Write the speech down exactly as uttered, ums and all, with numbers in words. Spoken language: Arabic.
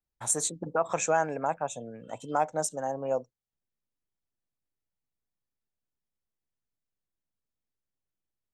حسيتش انت متأخر شوية عن اللي معاك؟ عشان اكيد معاك ناس من علم رياضة.